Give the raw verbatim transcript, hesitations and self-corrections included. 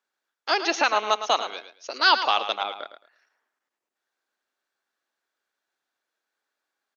Önce sen anlatsana be. Sen ne yapardın abi?